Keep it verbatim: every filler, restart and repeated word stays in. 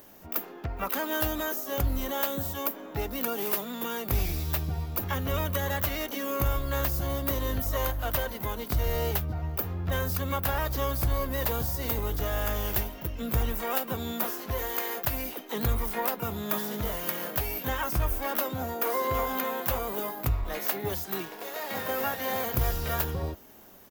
Makanga myself nyanso, baby no they want my me. I know that I did you wrong, now so me them say I got the money change. Now so my patron so me don't see what I am. Penny for them, and number for them. Now I saw for them, oh no no no, like seriously.